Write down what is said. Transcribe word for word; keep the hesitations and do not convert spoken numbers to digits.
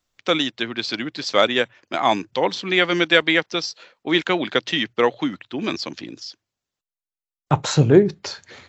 lite hur det ser ut i Sverige med antal som lever med diabetes och vilka olika typer av sjukdomen som finns? Absolut.